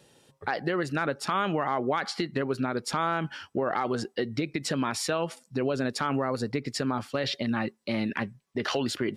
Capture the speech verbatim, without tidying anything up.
I, there was not a time where I watched it. There was not a time where I was addicted to myself. There wasn't a time where I was addicted to my flesh, and I and I the Holy Spirit